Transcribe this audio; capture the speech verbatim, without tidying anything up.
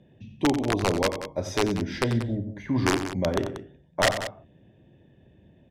Togorozawa à celle de Shinjuku Kyūjō-mae à